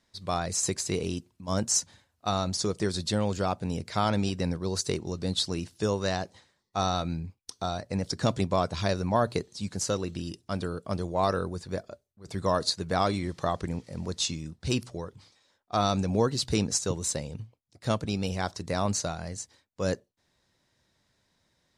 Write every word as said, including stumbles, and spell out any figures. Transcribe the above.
by six to eight months. Um, so if there's a general drop in the economy, then the real estate will eventually fill that. Um, uh, and if the company bought at the height of the market, you can suddenly be under underwater with with regards to the value of your property and, and what you paid for it. Um, the mortgage payment is still the same. The company may have to downsize, but